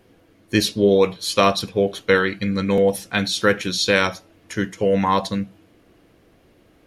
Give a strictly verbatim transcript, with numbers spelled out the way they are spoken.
This ward starts at Hawkesbury in the north and stretches south to Tormarton.